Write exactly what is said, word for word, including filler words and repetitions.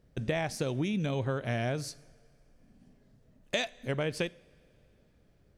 Hadassah, we know her as, eh, everybody say,